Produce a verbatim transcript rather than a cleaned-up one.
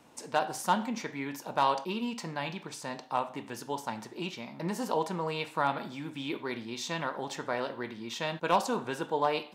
that the sun contributes about eighty to ninety percent of the visible signs of aging. And this is ultimately from U V radiation or ultraviolet radiation, but also visible light,